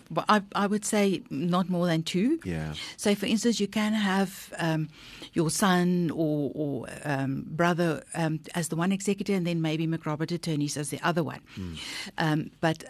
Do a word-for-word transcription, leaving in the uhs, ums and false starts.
But I, I would say not more than two. Yeah. So, for instance, you can have um, your son or, or um, brother um, as the one executor, and then maybe McRobert Attorneys as the other one. Mm. Um, but